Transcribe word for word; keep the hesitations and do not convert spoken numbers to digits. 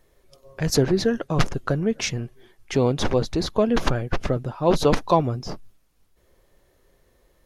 As a result of the conviction, Jones was disqualified from the House of Commons.